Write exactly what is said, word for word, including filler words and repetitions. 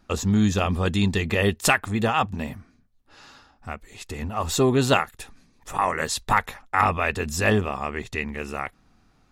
das mühsam verdiente Geld zack wieder abnehmen. Hab ich denen auch so gesagt. Faules Pack, arbeitet selber, hab ich denen gesagt.